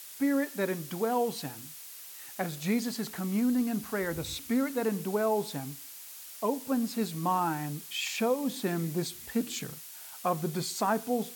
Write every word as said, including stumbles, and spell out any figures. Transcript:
Spirit that indwells him, as Jesus is communing in prayer, the Spirit that indwells him opens his mind, shows him this picture of the disciples